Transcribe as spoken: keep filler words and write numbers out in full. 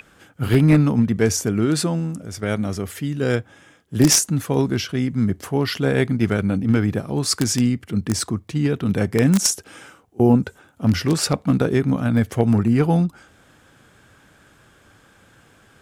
ringen um die beste Lösung. Es werden also viele Listen vollgeschrieben mit Vorschlägen, die werden dann immer wieder ausgesiebt und diskutiert und ergänzt. Und am Schluss hat man da irgendwo eine Formulierung.